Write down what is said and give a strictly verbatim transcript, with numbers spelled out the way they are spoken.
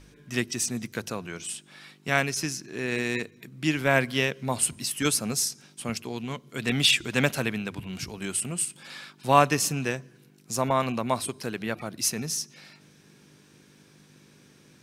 dilekçesini dikkate alıyoruz. Yani siz e, bir vergiye mahsup istiyorsanız sonuçta onu ödemiş, ödeme talebinde bulunmuş oluyorsunuz. Vadesinde, zamanında mahsup talebi yapar iseniz